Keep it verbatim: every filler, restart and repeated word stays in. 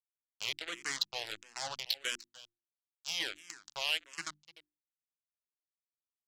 Major League Baseball had already spent years trying to